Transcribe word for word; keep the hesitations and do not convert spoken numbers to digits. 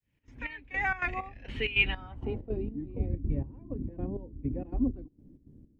¿Qué hago? Sí, no, sí fue bien. ¿Qué hago? ¿Qué carajo? ¿Qué carajo?